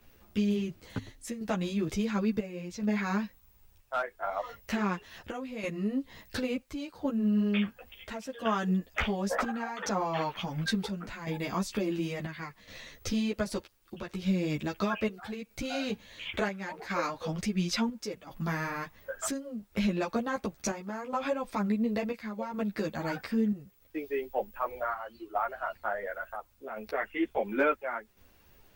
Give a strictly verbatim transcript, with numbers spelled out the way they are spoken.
ปีซึ่งตอนนี้อยู่ที่ฮาวิเบย์ใช่ไหมคะใช่ครับค่ะเราเห็นคลิปที่คุณทัศกรโพสต์ที่หน้าจอของชุมชนไทยในออสเตรเลียนะคะที่ประสบอุบัติเหตุแล้วก็เป็นคลิปที่รายงานข่าวของทีวีช่องเจ็ดออกมาซึ่งเห็นแล้วก็น่าตกใจมากเล่าให้เราฟังนิดนึงได้ไหมคะว่ามันเกิดอะไรขึ้นจริงๆผมทำงานอยู่ร้านอาหารไทยนะครับหลังจากที่ผมเลิกงาน